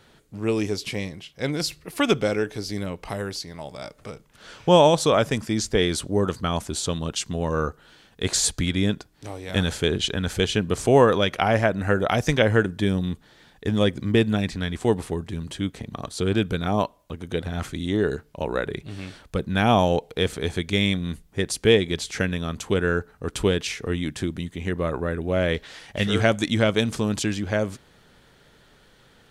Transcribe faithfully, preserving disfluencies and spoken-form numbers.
really has changed. And it's for the better because, you know, piracy and all that. But well, also, I think these days word of mouth is so much more expedient oh, yeah. and, effic- and efficient. Before, like, I hadn't heard, I think I heard of Doom in like mid nineteen ninety-four before Doom two came out. So it had been out like a good half a year already. Mm-hmm. But now if if a game hits big, it's trending on Twitter or Twitch or YouTube, and you can hear about it right away. And sure. you have the, you have influencers, you have